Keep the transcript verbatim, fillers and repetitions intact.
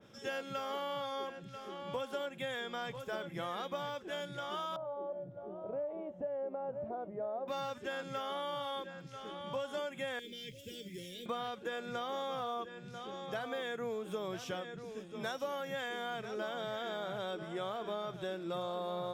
عبدالله بزرگ مکتب یا عبدالله رئیس مذهب یا عبدالله بزرگ مکتب یا عبدالله دم روز و شب نوای هر لب یا عبدالله.